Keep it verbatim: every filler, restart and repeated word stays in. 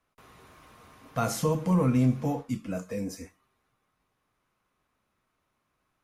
Pasó por Olimpo y Platense.